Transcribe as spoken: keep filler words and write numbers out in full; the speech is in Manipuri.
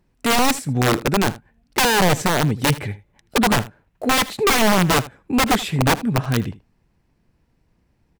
ꯇꯦꯅꯤꯁ ꯕꯣꯜ ꯑꯗꯨꯅ ꯇꯤꯡ ꯃꯆꯥ ꯑꯃ ꯌꯩꯈ꯭ꯔꯦ ꯑꯗꯨꯒ ꯀꯣꯆꯅ ꯑꯩꯉꯣꯟꯗ ꯃꯗꯨ ꯁꯦꯡꯗꯣꯛꯅꯕ ꯍꯥꯏꯔꯤ꯫